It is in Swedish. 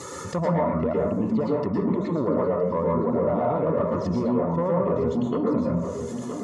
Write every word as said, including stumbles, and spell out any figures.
Det har egentligen blivit jättemycket svårare för våra lärare att faktiskt genomföra det som står.